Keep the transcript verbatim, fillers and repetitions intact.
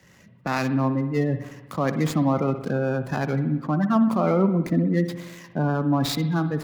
برنامه کاری شما رو طراحی میکنه، هم کارا رو ممکنه یک ماشین هم